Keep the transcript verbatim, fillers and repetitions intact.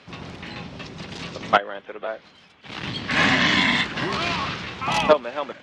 Somebody ran to the back. Helmet, helmet.